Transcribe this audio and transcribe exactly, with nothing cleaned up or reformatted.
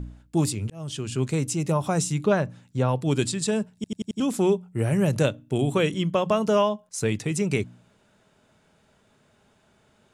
不仅让叔叔可以戒掉坏习惯，腰部的支撑舒服软软的，不会硬邦邦的哦，所以推荐给